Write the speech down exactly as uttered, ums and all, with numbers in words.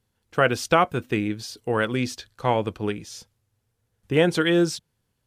Try to stop the thieves, or at least call the police. The answer is